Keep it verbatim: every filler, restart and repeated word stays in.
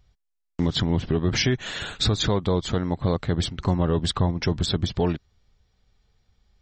მოცემულ პირობებში სოციალურად დაუცველი მოქალაქეების მდგომარეობის გაუმჯობესების პოლიტიკა